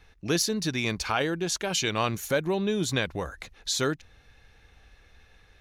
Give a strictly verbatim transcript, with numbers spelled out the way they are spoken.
Listen to the entire discussion on Federal News Network. Search